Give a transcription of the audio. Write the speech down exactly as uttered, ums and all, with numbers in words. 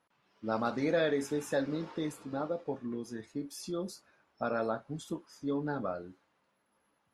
La madera era especialmente estimada por los egipcios para la construcción naval.